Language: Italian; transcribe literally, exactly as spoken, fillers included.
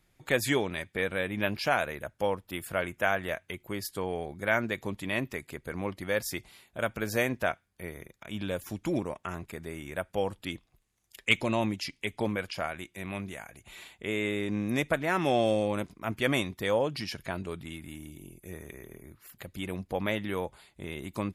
Occasione per rilanciare i rapporti fra l'Italia e questo grande continente che per molti versi rappresenta eh, il futuro anche dei rapporti economici e commerciali e mondiali. E ne parliamo ampiamente oggi, cercando di, di eh, capire un po' meglio eh, i contatti